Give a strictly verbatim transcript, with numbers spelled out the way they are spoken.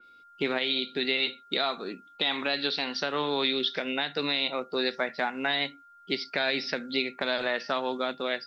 कि भाई तुझे या कैमरा जो सेंसर हो वो यूज करना है तुम्हें और तुझे पहचानना है कि इसका इस सब्जी का कलर ऐसा होगा तो ऐसा